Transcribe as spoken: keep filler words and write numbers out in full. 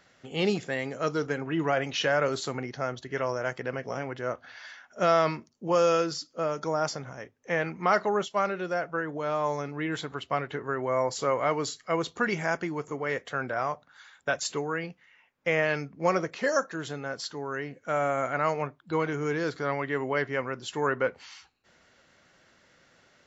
anything other than rewriting Shadows so many times to get all that academic language out, um, was uh, Gelassenheit. And Michael responded to that very well, and readers have responded to it very well. So I was I was pretty happy with the way it turned out, that story. And one of the characters in that story, uh, and I don't want to go into who it is because I don't want to give it away if you haven't read the story, but